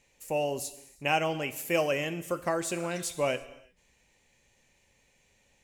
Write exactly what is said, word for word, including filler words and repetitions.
Foles not only fill in for Carson Wentz, but